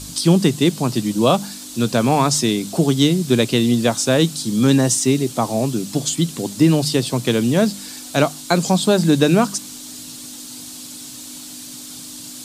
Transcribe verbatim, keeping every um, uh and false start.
qui ont été pointés du doigt, notamment hein, ces courriers de l'Académie de Versailles qui menaçaient les parents de poursuites pour dénonciation calomnieuse. Alors, Anne-Françoise, le Danemark,